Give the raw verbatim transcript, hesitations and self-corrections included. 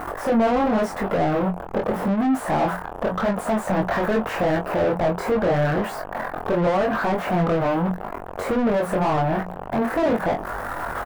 So no one was to go but the king himself, the princess in a covered chair carried by two bearers, the Lord High Chamberlain, two maids of honor, and Fairyfoot.